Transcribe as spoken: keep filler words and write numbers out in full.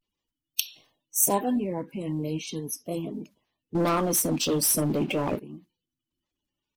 Seven European nations banned non-essential Sunday driving.